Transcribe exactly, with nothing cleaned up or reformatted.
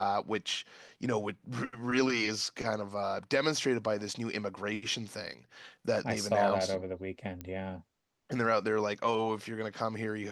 uh, which, you know, would really is kind of uh, demonstrated by this new immigration thing that I they've saw announced that over the weekend. Yeah. And they're out there like, oh, if you're going to come here, you